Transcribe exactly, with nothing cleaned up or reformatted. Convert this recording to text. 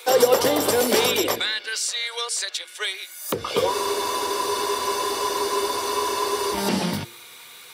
Your dreams to me. Fantasy will set you free.